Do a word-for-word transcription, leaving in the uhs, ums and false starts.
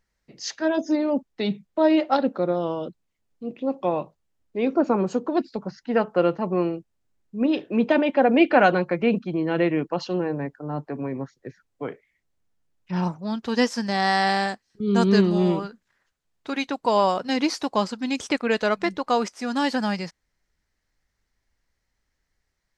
力強っていっぱいあるから、本当なんか、ねゆかさんも植物とか好きだったら多分、見、見た目から目からなんか元気になれる場所なんじゃないかなって思いますね、すっごい。いや、本当ですね。だっうんうてんうん。もう、鳥とかね、リスとか遊びに来てくれたらペット飼う必要ないじゃないですか。